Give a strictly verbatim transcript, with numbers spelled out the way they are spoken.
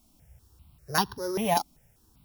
Like Maria.